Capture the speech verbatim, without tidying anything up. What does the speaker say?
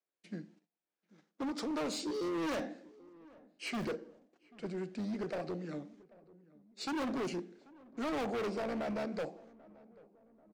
去。那么从他心愿去的，这就是第一个大东洋。心愿过去，如果过了加勒曼丹岛，